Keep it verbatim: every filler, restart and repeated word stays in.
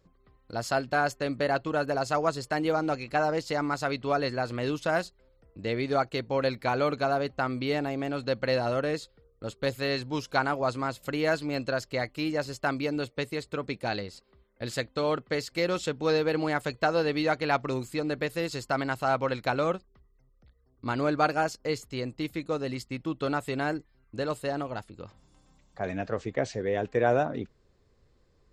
Las altas temperaturas de las aguas están llevando a que cada vez sean más habituales las medusas, debido a que por el calor cada vez también hay menos depredadores. Los peces buscan aguas más frías, mientras que aquí ya se están viendo especies tropicales. El sector pesquero se puede ver muy afectado debido a que la producción de peces está amenazada por el calor. Manuel Vargas es científico del Instituto Nacional del Oceanográfico. La cadena trófica se ve alterada y